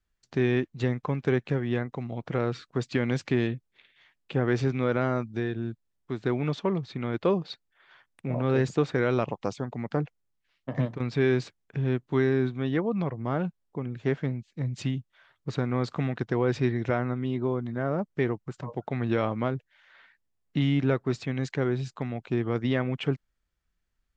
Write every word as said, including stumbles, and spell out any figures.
Este, ya encontré que habían como otras cuestiones que, que a veces no era del, pues de uno solo, sino de todos. Uno Ok. de estos era la rotación como tal. Ujú. Entonces, eh, pues me llevo normal con el jefe en, en sí. O sea, no es como que te voy a decir gran amigo ni nada, pero pues tampoco me llevaba mal. Y la cuestión es que a veces como que evadía mucho el